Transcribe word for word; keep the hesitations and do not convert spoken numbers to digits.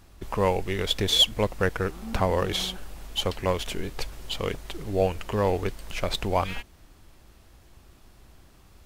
to grow because this block breaker tower is so close to it, so it won't grow with just one.